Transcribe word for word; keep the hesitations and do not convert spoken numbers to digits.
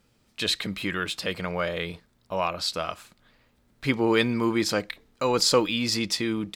just computers taking away a lot of stuff. People in movies like, oh, it's so easy to